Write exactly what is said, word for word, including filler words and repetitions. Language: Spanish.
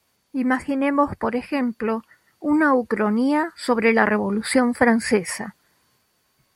Imaginemos, por ejemplo, una ucronía sobre la Revolución Francesa.